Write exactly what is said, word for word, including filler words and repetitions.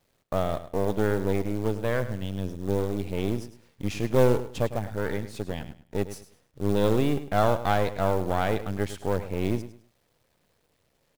uh, older lady was there. Her name is Lily Hayes. You should go check out her Instagram. It's Lily, L I L Y underscore Hayes.